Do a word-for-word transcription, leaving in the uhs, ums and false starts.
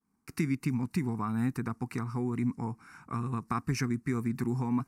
aktivity motivované, teda pokiaľ hovorím o pápežovi Piovi druhom,